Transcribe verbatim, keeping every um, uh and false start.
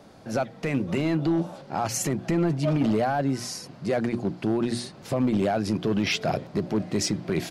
atendendo a centenas de milhares de agricultores familiares em todo o estado, depois de ter sido prefeito.